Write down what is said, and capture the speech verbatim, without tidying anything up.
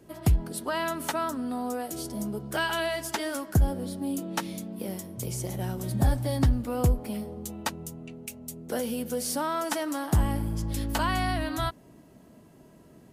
Cause where I'm from, no resting, but God still covers me. Yeah, they said I was nothing and broken, but He put songs in my eyes, fire in my